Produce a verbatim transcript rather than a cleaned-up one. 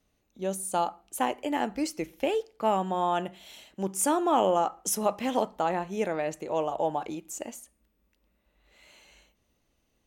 jossa sä et enää pysty feikkaamaan, mutta samalla sua pelottaa ihan hirveästi olla oma itsesi.